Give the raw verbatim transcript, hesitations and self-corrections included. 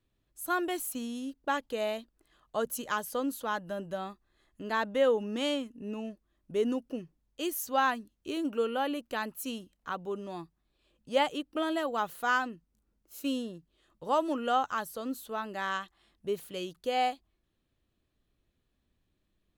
Sambe si kpake oti ason swa dandan ngabé omé nu bénukun iswa inglololi kanti abonuan yé ikplan le wa fam fin romulo ason swa nga befle ike